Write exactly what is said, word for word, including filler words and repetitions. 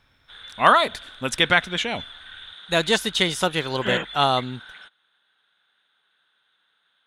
All right, let's get back to the show. Now, just to change the subject a little bit, um,